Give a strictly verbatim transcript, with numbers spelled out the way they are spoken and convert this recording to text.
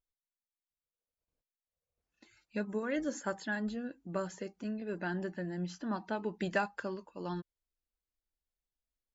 Ya bu arada satrancı bahsettiğin gibi ben de denemiştim. Hatta bu bir dakikalık olan